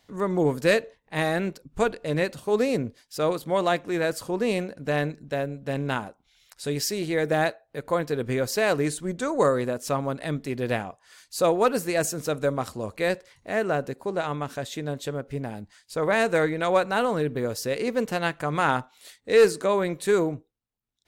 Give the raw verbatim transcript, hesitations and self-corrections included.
removed it and put in it chulin. So it's more likely that it's chulin than, than, than not. So you see here that, according to the Rabbi Yosei, at least, we do worry that someone emptied it out. So what is the essence of their machloket? So rather, you know what, not only the Rabbi Yosei, even Tanna Kama is going to